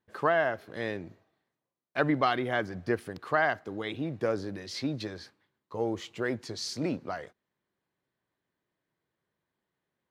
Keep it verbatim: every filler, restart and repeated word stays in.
craft, and everybody has a different craft. The way he does it is he just goes straight to sleep. Like,